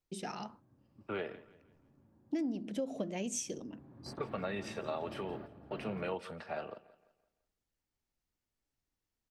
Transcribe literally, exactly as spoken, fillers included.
小，对，那你不就混在一起了吗？就混在一起了，我就我就没有分开了。